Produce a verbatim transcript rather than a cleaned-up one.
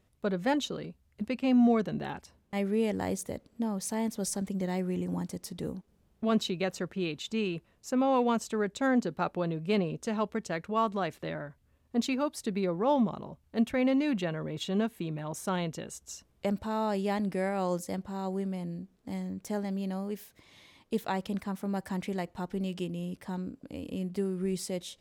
But eventually, it became more than that. I realized that, no, science was something that I really wanted to do. Once she gets her P H D, Samoa wants to return to Papua New Guinea to help protect wildlife there. And she hopes to be a role model and train a new generation of female scientists. Empower young girls, empower women, and tell them, you know, if if I can come from a country like Papua New Guinea, come and do research